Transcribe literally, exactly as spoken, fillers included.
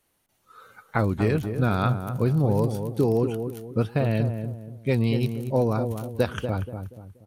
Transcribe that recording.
Awdur na oedd modd dod yr hen geni olaf ddechrau.